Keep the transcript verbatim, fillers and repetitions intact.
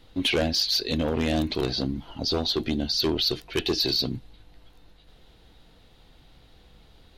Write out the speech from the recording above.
Interest in Orientalism has also been a source of criticism.